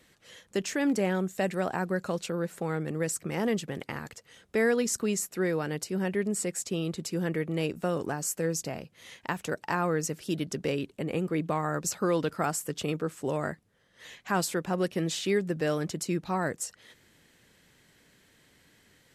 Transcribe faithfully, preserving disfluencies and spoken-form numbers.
The trimmed-down Federal Agriculture Reform and Risk Management Act barely squeezed through on a two hundred sixteen to two hundred eight vote last Thursday, after hours of heated debate and angry barbs hurled across the chamber floor. House Republicans sheared the bill into two parts.